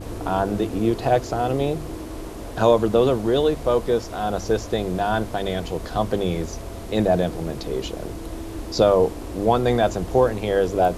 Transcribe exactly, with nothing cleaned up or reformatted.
on the E U taxonomy. However, those are really focused on assisting non-financial companies in that implementation. So one thing that's important here is that